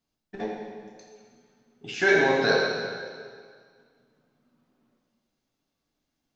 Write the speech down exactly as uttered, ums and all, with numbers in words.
Еще и вот это.